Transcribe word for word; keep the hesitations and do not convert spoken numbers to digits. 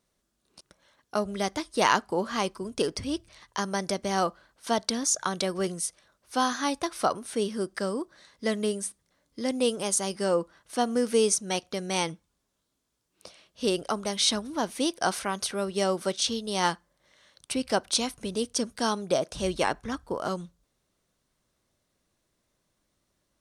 Ông là tác giả của hai cuốn tiểu thuyết Amanda Bell và Dust on Their Wings và hai tác phẩm phi hư cấu Learning, Learning as I Go và Movies Make the Man. Hiện ông đang sống và viết ở Front Royal, Virginia. Truy cập jeff minnick chấm com để theo dõi blog của ông.